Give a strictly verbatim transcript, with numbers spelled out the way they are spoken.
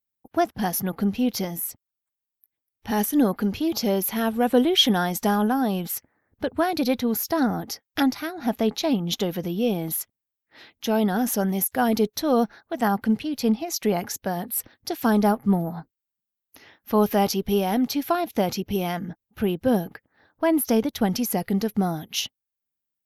with personal computers. Personal computers have revolutionized our lives, but where did it all start, and how have they changed over the years? Join us on this guided tour with our computing history experts to find out more. four thirty p m to five thirty p m, pre-book, Wednesday the twenty-second of March.